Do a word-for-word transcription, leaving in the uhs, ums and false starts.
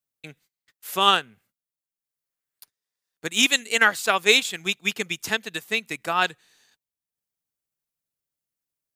fun. But even in our salvation, we, we can be tempted to think that God